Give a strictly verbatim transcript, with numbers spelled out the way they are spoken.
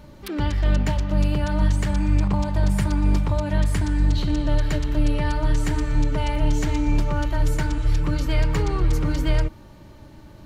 Merhabat bıyalasın, odasın, korasın, şındaqı bıyalasın, deresin, odasın, kuzde kuz, kuzde.